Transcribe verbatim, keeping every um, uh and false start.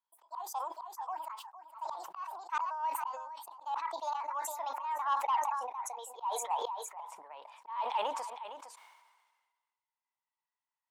Ocean, the ocean, all his life. So yeah, he's fantastic, he paddleboards, and, you know, happy being out in the water swimming for an hour and a half without touching the bottom. He's, yeah, he's great, yeah, he's great. Great. Now, I, I need to, I need to